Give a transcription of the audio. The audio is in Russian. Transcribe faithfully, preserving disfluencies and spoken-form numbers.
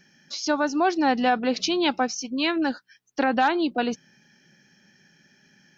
Все возможное для облегчения повседневных страданий палестинцев.